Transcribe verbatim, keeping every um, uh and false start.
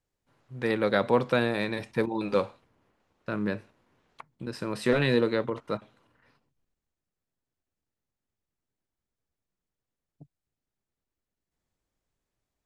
de lo que aporta en este mundo también, de su emoción y de lo que aporta.